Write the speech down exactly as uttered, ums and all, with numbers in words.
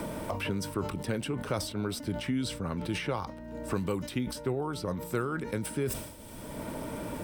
Options for potential customers to choose from to shop, from boutique stores on third and fifth